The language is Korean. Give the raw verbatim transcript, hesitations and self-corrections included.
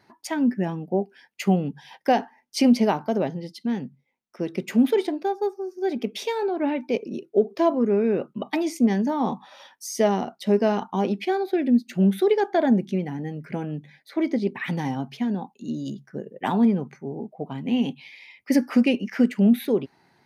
합창교향곡, 종. 그러니까 지금 제가 아까도 말씀드렸지만 그 이렇게 종소리처럼 따다다다다 이렇게 피아노를 할 때 이 옥타브를 많이 쓰면서 진짜 저희가 '아 이 피아노 소리를 들으면서 종소리 같다.'라는 느낌이 나는 그런 소리들이 많아요, 피아노 이 그 라흐마니노프 곡 안에. 그래서 그게 이 그 종소리